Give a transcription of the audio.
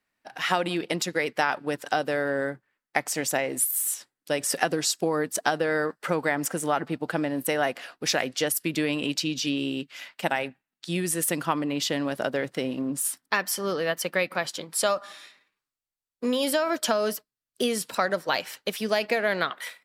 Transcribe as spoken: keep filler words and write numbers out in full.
how do you integrate that with other exercise, like so other sports, other programs? Because a lot of people come in and say like, well, should I just be doing A T G? Can I use this in combination with other things? Absolutely. That's a great question. So knees over toes is part of life, if you like it or not.